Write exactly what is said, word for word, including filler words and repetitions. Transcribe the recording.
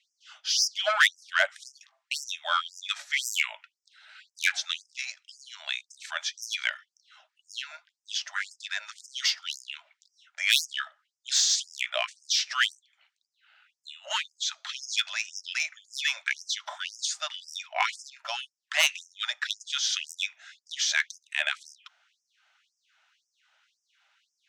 Storing threats anywhere in the field. That's not the only difference either. One is drafted in the first round, the other is seeded off the street. One supposedly later running backs across the league often go begging when it comes to signing their second N F L.